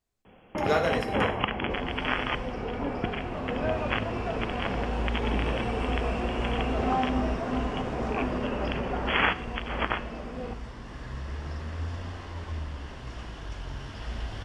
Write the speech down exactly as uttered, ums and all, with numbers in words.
ज़्यादा नहीं सकते।